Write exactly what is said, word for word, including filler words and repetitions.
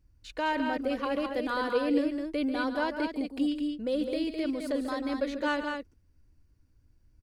श्कार मते हारे तनाऽ रेह् न ते नागा ते कुकी, मेईतेई ते मुसलमानें बश्कार।